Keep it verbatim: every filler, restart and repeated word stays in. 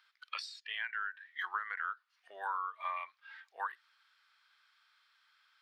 a standard urimeter or um, or